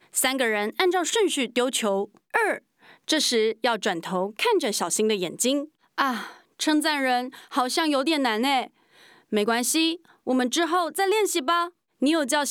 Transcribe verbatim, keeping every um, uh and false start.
三个人按照顺序丢球。二，这时要转头看着小新的眼睛。啊，称赞人好像有点难诶。没关系，我们之后再练习吧。你有叫